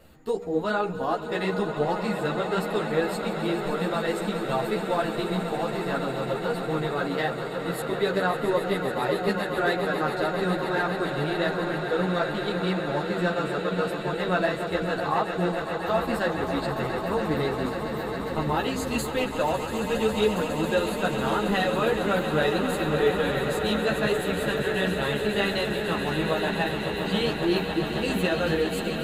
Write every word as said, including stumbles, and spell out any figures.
तो ओवरऑल बात करें तो बहुत ही ज़बरदस्त और रियलिस्टिक गेम होने वाला है। इसकी ग्राफिक क्वालिटी भी बहुत ही ज़्यादा ज़बरदस्त होने वाली है। इसको भी अगर आप तो अपने मोबाइल के अंदर ट्राई करना चाहते हो तो मैं आपको यही रेकमेंड करूँगा कि ये गेम बहुत ही ज़्यादा ज़बरदस्त होने वाला है। इसके अंदर आपको काफ़ी सारी लोकेशन देखने को मिलेगी। हमारी इस लिस्ट पे टॉप टू पे जो गेम मौजूद है उसका नाम है वर्ल्ड ट्रक ड्राइविंग सिमुलेटर। इस गेम का size six hundred ninety nine M B का होने वाला है। ये एक इतनी ज़्यादा रियलिस्टिक